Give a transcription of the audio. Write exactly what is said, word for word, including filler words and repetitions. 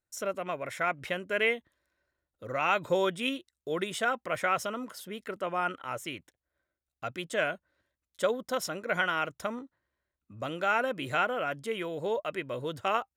सहस्रतमवर्षाभ्यन्तरे, राघोजी ओडिशाप्रशासनं स्वीकृतवान् आसीत्, अपि च चौथसंग्रहणार्थं बङ्गालबिहारराज्ययोः अपि बहुधा